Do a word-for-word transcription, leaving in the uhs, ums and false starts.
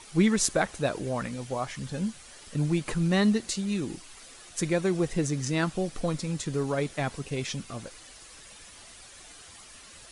We respect that warning of Washington, and we commend it to you, together with his example pointing to the right application of it.